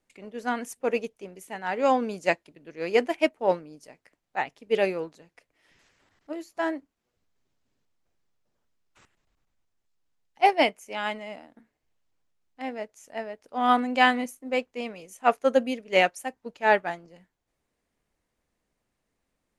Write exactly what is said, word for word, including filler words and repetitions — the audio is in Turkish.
gün düzenli spora gittiğim bir senaryo olmayacak gibi duruyor. Ya da hep olmayacak. Belki bir ay olacak. O yüzden evet yani evet evet o anın gelmesini bekleyemeyiz. Haftada bir bile yapsak bu kâr bence.